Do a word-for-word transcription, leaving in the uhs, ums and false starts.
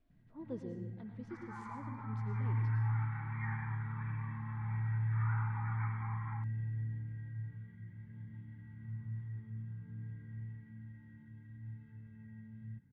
Father's in, and visitors seldom come so late.